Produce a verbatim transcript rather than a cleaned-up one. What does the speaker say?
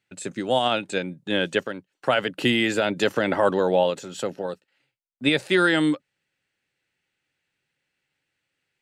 if you want, and you know, different private keys on different hardware wallets and so forth. The Ethereum